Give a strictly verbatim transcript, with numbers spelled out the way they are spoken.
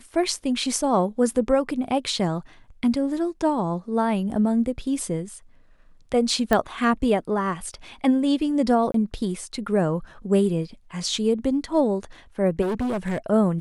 first thing she saw was the broken eggshell and a little doll lying among the pieces. Then she felt happy at last, and leaving the doll in peace to grow, waited, as she had been told, for a baby of her own